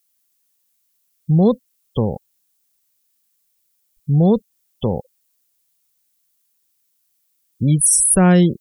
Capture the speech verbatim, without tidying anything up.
もっと、もっと、一切、